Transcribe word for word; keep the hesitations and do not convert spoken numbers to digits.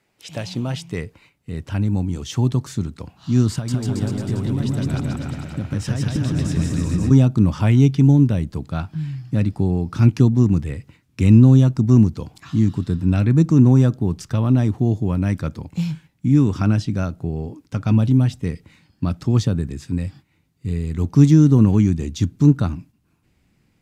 浸しまして、えー、種もみを消毒するという作業をやっておりましたが、やっぱり最近はですね、農薬の廃液問題とか、うん、やはりこう環境ブームで減農薬ブームということで、なるべく農薬を使わない方法はないかという話がこう高まりまして、まあ、当社でですね、えー、ろくじゅうどのお湯でじゅっぷんかん